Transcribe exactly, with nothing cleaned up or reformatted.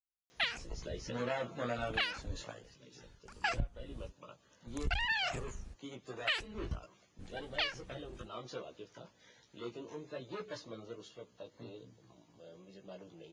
मुराद मौलाना पहली मरतबा ये की इब्तिदा यानी मैं इससे पहले उनके नाम से वाकिफ था, लेकिन उनका ये पस मंजर उस वक्त तक मुझे मालूम नहीं